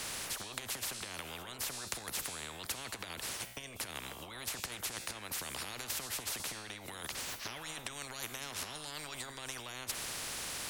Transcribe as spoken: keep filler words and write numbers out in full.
We'll get you some data. We'll run some reports for you. We'll talk about income. Where's your paycheck coming from? How does Social Security work? How are you doing right now? How long will your money last?